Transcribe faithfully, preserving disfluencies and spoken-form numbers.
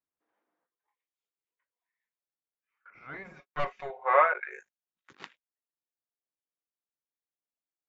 Жизнь в Португалии.